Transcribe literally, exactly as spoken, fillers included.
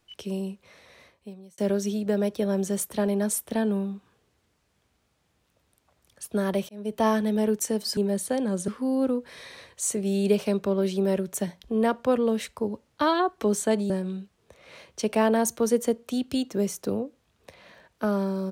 Jemně se rozhýbeme tělem ze strany na stranu. S nádechem vytáhneme ruce, vzujíme se na vzhůru, s výdechem položíme ruce na podložku a posadíme. Čeká nás pozice T P twistu. A